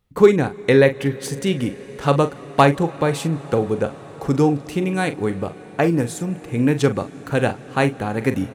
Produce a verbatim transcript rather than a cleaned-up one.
ꯑꯩꯈꯣꯏꯅ ꯏꯂꯦꯛꯇ꯭ꯔꯤꯁꯤꯇꯤꯒꯤ ꯊꯕꯛ ꯄꯥꯏꯊꯣꯛ ꯄꯥꯏꯁꯤꯟ ꯇꯧꯕꯗ ꯈꯨꯗꯣꯡꯊꯤꯅꯤꯡꯉꯥꯏ ꯑꯣꯏꯕ ꯑꯩꯅ ꯁꯨꯝ ꯊꯦꯡꯅꯖꯕ ꯈꯔ ꯍꯥꯏ ꯇꯥꯔꯒꯗꯤ